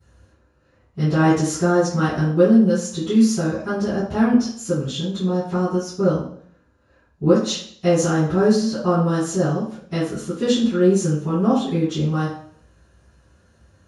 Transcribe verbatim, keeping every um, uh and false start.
and I disguised my unwillingness to do so under apparent submission to my father's will, which, as I imposed it on myself as a sufficient reason for not urging my